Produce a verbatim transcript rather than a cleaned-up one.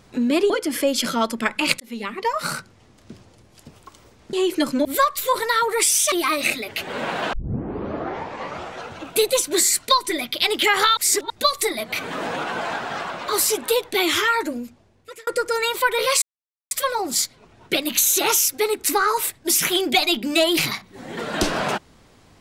Maddie ooit een feestje gehad op haar echte verjaardag? Die heeft nog nooit... Wat voor een ouders zijn je eigenlijk? Dit is bespottelijk en ik herhaal bespottelijk. Als ze dit bij haar doen, wat houdt dat dan in voor de rest van ons? Ben ik zes? Ben ik twaalf? Misschien ben ik negen.